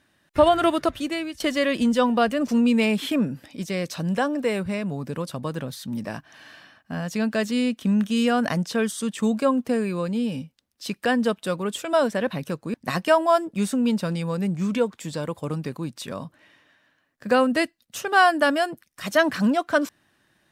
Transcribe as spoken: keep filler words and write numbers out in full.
법원으로부터 비대위 체제를 인정받은 국민의힘, 이제 전당대회 모드로 접어들었습니다. 아, 지금까지 김기현, 안철수, 조경태 의원이 직간접적으로 출마 의사를 밝혔고요. 나경원, 유승민 전 의원은 유력 주자로 거론되고 있죠. 그 가운데 출마한다면 가장 강력한